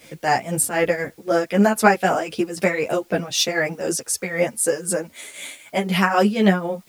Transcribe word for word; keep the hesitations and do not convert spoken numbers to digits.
get that insider look. And that's why I felt like he was very open with sharing those experiences and, and how, you know,